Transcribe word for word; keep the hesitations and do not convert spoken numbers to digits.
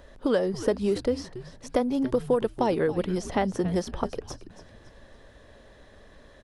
"Hullo," said Eustace, standing before the fire with his hands in his pockets.